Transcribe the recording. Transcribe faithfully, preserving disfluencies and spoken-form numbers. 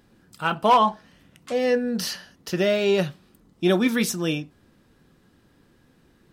I'm Paul. And today, you know, we've recently